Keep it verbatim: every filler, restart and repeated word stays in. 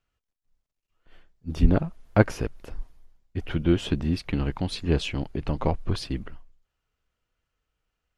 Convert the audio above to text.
Dina accepte, et tous deux se disent qu'une réconciliation est encore possible.